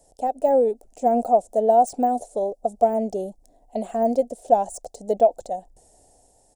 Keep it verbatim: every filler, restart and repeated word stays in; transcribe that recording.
Khepgaruk drank off the last mouthful of brandy and handed the flask to the doctor.